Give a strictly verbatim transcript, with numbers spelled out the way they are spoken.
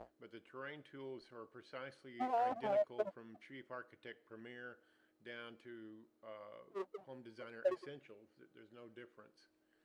but the terrain tools are precisely identical from Chief Architect Premier down to uh, Home Designer Essentials. There's no difference.